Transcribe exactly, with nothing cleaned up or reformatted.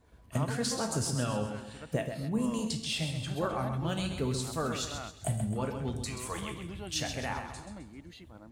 And Chris lets us know that we need to change where our money goes first and what it will do for you. Check it out.